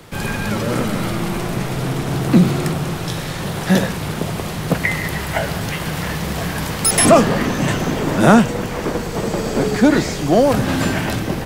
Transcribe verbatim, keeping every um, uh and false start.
Huh? I could have sworn